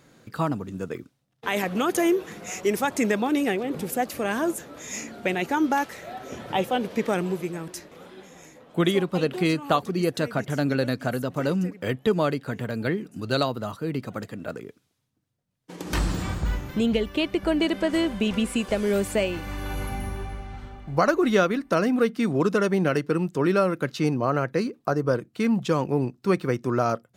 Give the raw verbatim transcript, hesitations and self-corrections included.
காண முடிந்தது. I had no time. In fact, in the morning I went to search for a house. When I come back, I found people are moving out. குடியிருப்பதற்கு தகுதியற்ற கட்டடங்கள் என கருதப்படும் எட்டு மாடி கட்டடங்கள் முதலாவதாக இடிக்கப்படுகின்றது. நீங்கள் கேட்டுக்கொண்டிருப்பது பிபிசி தமிழோசை. வடகொரியாவில் தலைமுறைக்கு ஒரு தடவை நடைபெறும் தொழிலாளர் கட்சியின் மாநாட்டை அதிபர் கிம் ஜாங் உங் துவக்கி வைத்துள்ளார்.